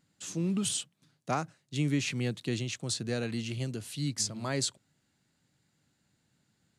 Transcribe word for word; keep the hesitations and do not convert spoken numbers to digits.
fundos, tá? De investimento que a gente considera ali de renda fixa, uhum. mais